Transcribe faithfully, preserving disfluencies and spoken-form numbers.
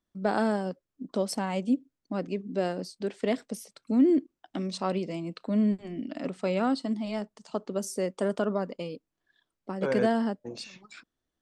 بقى طاسة عادي، وهتجيب صدور فراخ بس تكون مش عريضة، يعني تكون رفيعة عشان هي تتحط بس تلات أربع دقايق. بعد آه، كده ماشي. هتشوحها